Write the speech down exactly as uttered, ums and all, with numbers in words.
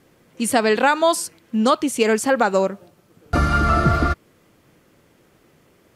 Isabel Ramos, Noticiero El Salvador.